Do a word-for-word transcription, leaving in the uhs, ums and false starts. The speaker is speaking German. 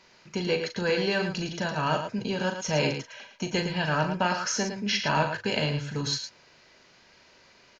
Intellektuelle und Literaten ihrer Zeit, die den Heranwachsenden stark beeinflussten.